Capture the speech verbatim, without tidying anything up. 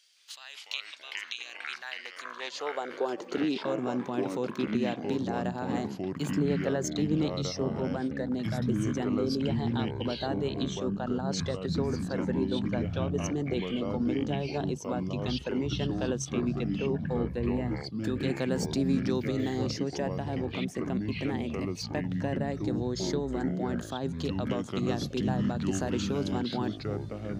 Five के above TRP लाए, लेकिन ये शो वन पॉइंट थ्री और वन पॉइंट फोर की टीआरपी ला रहा है। इसलिए कलर्स टीवी ने इस शो को बंद करने का डिसीजन ले लिया है। आपको बता दें, इस शो का लास्ट एपिसोड फरवरी दो हज़ार चौबीस में देखने को मिल जाएगा। इस बात की कंफर्मेशन कलर्स टीवी के थ्रू हो गई है, क्योंकि कलर्स टीवी जो भी नया शो चाहता है वो कम से कम इतना एक एक्सपेक्ट कर रहा है कि वो शो वन पॉइंट फाइव के अबव टीआरपी लाए। बाकी सारे शोज वन पॉइंट